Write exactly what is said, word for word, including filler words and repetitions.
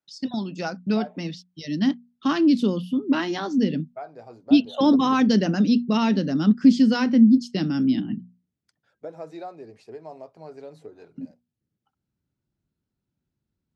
mevsim olacak dört mevsim yerine. Hangisi olsun? Ben yaz derim. Ben de, ben ilk de sonbahar da demem, ilkbahar da demem. Kışı zaten hiç demem yani. Ben Haziran derim işte. Benim anlattığım Haziran'ı söylerim yani.